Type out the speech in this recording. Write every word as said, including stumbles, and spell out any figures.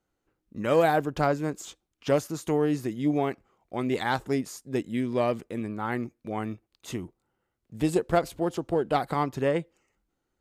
No advertisements, just the stories that you want on the athletes that you love in the nine one two. Visit prep sports report dot com today.